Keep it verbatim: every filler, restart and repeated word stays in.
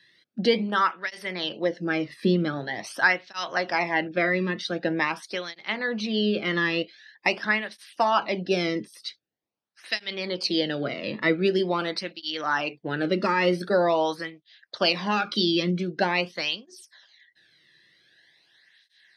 did not resonate with my femaleness. I felt like I had very much like a masculine energy, and I I kind of fought against femininity in a way. I really wanted to be like one of the guys' girls and play hockey and do guy things.